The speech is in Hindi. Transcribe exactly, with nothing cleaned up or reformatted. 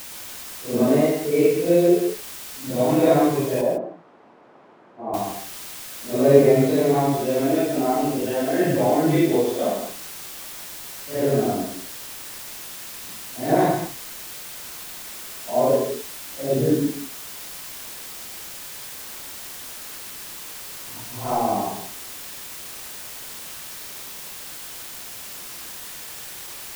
तो मैंने एक गाँव का नाम सोचा है, हाँ मतलब एक गैंगस्टर का नाम सोचा मैंने, उसका नाम सोचा है मैंने डॉन डी कोस्टा, ऐसा नाम है ना। और हाँ